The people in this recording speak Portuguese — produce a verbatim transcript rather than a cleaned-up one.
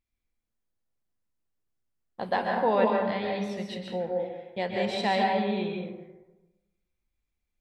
A dar cor, é isso, tipo, ia deixar ele